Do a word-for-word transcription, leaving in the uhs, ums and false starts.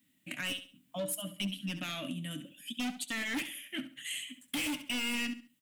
I also thinking about, you know, the future and